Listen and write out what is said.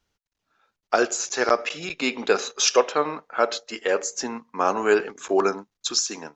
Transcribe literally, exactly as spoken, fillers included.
Als Therapie gegen das Stottern hat die Ärztin Manuel empfohlen, zu singen.